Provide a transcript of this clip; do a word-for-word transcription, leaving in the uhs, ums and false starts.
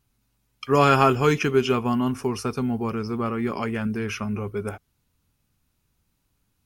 راهحل‌هایی که به جوانان فرصت مبارزه برای آیندهشان را بدهد